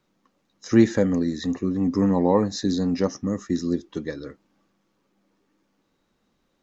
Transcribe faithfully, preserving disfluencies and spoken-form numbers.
Three families, including Bruno Lawrence's and Geoff Murphy's, lived together.